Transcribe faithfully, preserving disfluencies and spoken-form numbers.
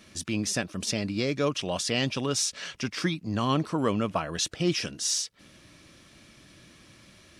is being sent from San Diego to Los Angeles to treat non-coronavirus patients.